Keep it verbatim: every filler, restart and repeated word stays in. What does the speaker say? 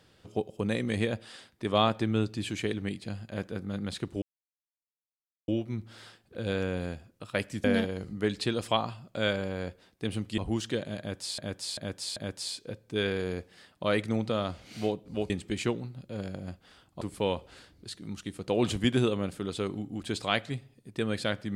runde af med her, det var det med de sociale medier, at, at man, man skal bruge, bruge dem øh, rigtigt, øh, vel til og fra, øh, dem som giver, huske at, at, at, at, at øh, og ikke nogen, der, hvor, hvor inspiration, øh, og du får måske for dårlig samvittighed, og man føler sig u- utilstrækkelig. Det har man ikke sagt, de